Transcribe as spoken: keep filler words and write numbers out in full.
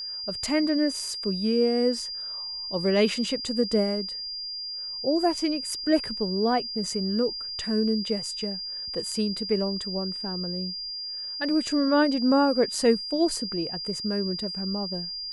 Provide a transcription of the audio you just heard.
of tenderness for years, of relationship to the dead, all that inexplicable likeness in look, tone and gesture that seemed to belong to one family, and which reminded Margaret so forcibly at this moment of her mother,